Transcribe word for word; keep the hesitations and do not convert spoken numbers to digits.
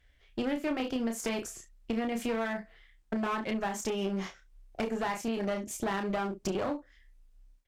Even if you're making mistakes, even if you're not investing exactly in that slam dunk deal,